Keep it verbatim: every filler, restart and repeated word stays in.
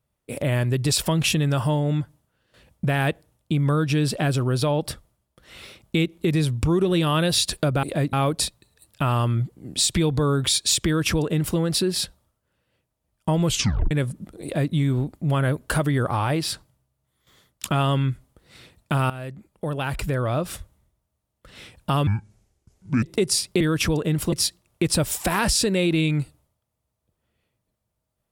and the dysfunction in the home that emerges as a result. It it is brutally honest about, about um, Spielberg's spiritual influences. Almost kind of uh, you want to cover your eyes, um, uh, or lack thereof. Um, it's spiritual influence. It's a fascinating